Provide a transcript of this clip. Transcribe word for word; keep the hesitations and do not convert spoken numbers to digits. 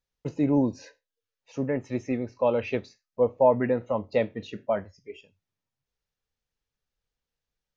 The rules: students receiving scholarships were forbidden from championship participation.